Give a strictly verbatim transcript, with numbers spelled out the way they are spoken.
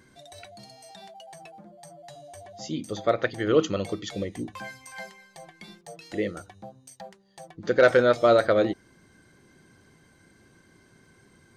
Sì, posso fare attacchi più veloci, ma non colpisco mai più. Problema. Mi toccherà prendere la spada da cavaliere.